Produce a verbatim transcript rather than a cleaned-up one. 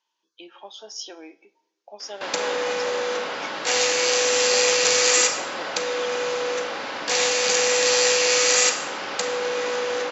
et François Sirugue, conservateur et conservateur adjoint.